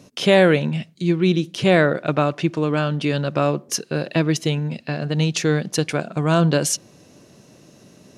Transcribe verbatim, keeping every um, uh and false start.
caring, you really care about people around you and about uh, everything, uh, the nature, et cetera around us.